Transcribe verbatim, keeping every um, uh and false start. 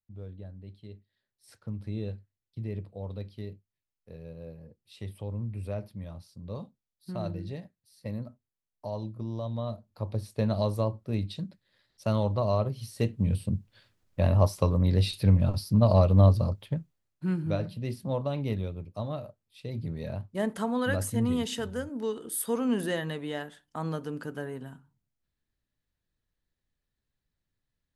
bölgendeki sıkıntıyı giderip oradaki e, şey sorunu düzeltmiyor aslında o. Hmm. Sadece senin algılama kapasiteni azalttığı için sen orada ağrı hissetmiyorsun. Yani hastalığını iyileştirmiyor aslında, ağrını azaltıyor. Hı hı. Belki de isim oradan geliyordur ama şey gibi ya, Yani tam olarak senin Latince ismi. yaşadığın bu sorun üzerine bir yer anladığım kadarıyla.